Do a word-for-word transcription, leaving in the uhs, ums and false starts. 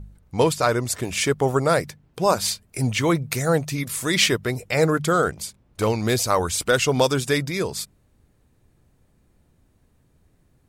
Most items can ship overnight. Plus, enjoy guaranteed free shipping and returns. Don't miss our special Mother's Day deals.